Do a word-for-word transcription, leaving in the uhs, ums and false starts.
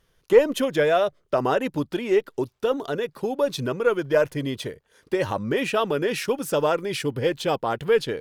કેમ છો જયા, તમારી પુત્રી એક ઉત્તમ અને ખૂબ જ નમ્ર વિદ્યાર્થીની છે. તે હંમેશાં મને શુભ સવારની શુભેચ્છા પાઠવે છે.